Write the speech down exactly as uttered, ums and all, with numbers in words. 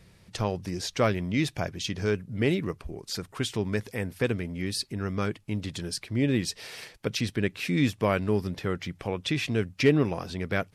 told the Australian newspaper she'd heard many reports of crystal methamphetamine use in remote Indigenous communities. But she's been accused by a Northern Territory politician of generalising about